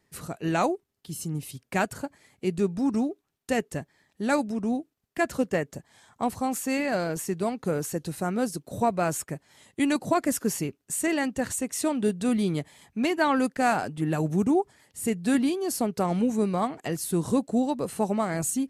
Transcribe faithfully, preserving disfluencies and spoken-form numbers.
Lau, qui signifie quatre, et de buru, tête. Lau buru, quatre têtes. En français, euh, c'est donc euh, cette fameuse croix basque. Une croix, qu'est-ce que c'est? C'est l'intersection de deux lignes. Mais dans le cas du lau buru, ces deux lignes sont en mouvement, elles se recourbent, formant ainsi